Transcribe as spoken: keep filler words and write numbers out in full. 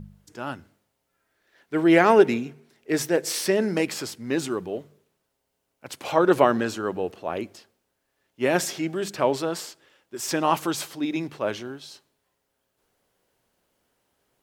done. The reality is that sin makes us miserable. That's part of our miserable plight. Yes, Hebrews tells us that sin offers fleeting pleasures.